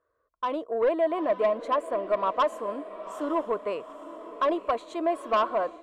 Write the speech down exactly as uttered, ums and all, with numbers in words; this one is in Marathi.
आणि उएलेले नद्यांच्या संगमापासून सुरू होते आणि पश्चिमेस वाहत